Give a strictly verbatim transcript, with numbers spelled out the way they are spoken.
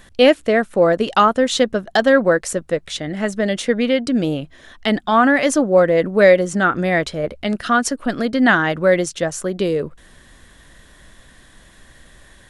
If, therefore, the authorship of other works of fiction has been attributed to me, an honor is awarded where it is not merited, and consequently denied where it is justly due.